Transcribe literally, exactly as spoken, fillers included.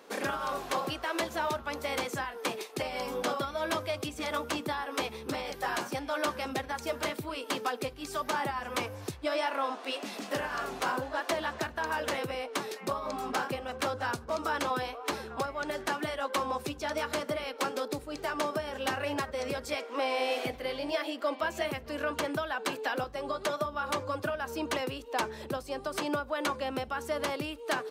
Rompo, quítame el sabor para interesarte. Tengo todo lo que quisieron quitarme. Meta, siendo lo que en verdad siempre fui. Y para el que quiso pararme, yo ya rompí. Trampa, jugaste las cartas al revés. Bomba que no explota, bomba no es. Muevo en el tablero como ficha de ajedrez. Cuando tú fuiste a mover, la reina te dio checkmate. Entre líneas y compases estoy rompiendo la pista. Lo tengo todo bajo control a simple vista. Lo siento si no es bueno que me pase de lista.